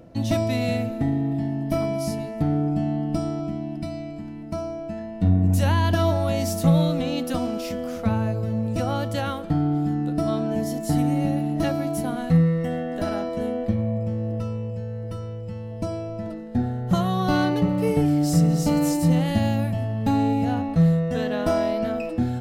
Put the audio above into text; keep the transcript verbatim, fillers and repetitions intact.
Dad always told me don't you cry when you're down, but Mom, there's a tear every time that I blink. Oh, I'm in pieces, it's tearing me up, but I know